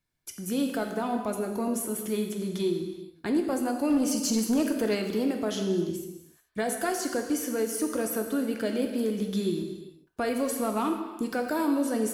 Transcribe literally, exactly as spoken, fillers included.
Где и когда он познакомился с леди Лигей. Они познакомились и через некоторое время поженились. Рассказчик описывает всю красоту и великолепие Лигеи. По его словам, никакая муза не